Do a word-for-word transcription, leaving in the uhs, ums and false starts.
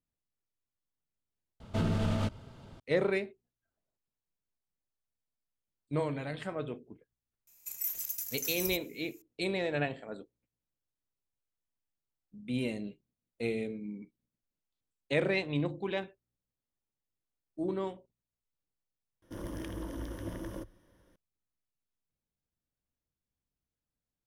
R. No, naranja mayúscula. N, N de naranja mayúscula. Bien. Em, R minúscula. Uno.